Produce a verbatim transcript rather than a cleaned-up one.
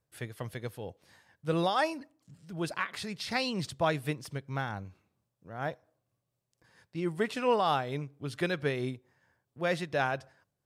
figure from figure four. The line was actually changed by Vince McMahon, right? The original line was going to be, "Where's your dad?